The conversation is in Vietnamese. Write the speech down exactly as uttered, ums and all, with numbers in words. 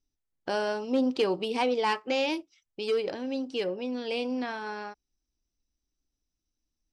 Ờ, mình kiểu bị hay bị lạc đấy. Ví dụ như mình kiểu mình lên uh,